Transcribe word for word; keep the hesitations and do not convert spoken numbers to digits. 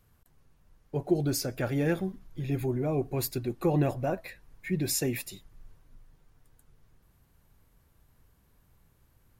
Au cours de sa carrière, il évolua aux postes de cornerback puis de safety.